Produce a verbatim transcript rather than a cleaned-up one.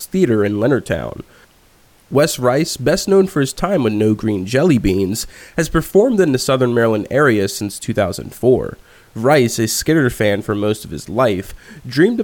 Theater in Leonardtown. Wes Rice, best known for his time with No Green Jelly Beans, has performed in the Southern Maryland area since two thousand four. Rice, a Skidder fan for most of his life, dreamed